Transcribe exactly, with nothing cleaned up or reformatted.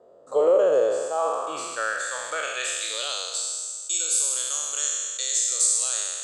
Colores de Southeastern son verdes y dorados, y el sobrenombre es los Lions.